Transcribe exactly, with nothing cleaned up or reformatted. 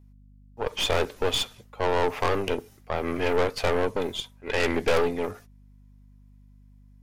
website was co-founded by Myretta Robbins and Amy Bellinger.